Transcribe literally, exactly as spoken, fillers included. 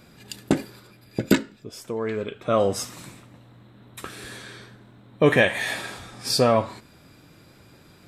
the story that it tells. Okay, so